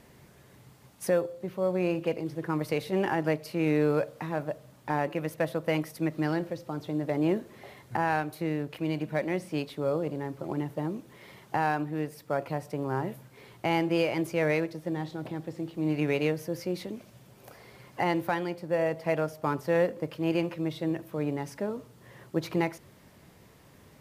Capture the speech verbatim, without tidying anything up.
So before we get into the conversation, I'd like to have uh, give a special thanks to Macmillan for sponsoring the venue, um, to community partners, C H U O eighty-nine point one F M, um, who is broadcasting live, and the N C R A, which is the National Campus and Community Radio Association. And finally to the title sponsor, the Canadian Commission for UNESCO, which connects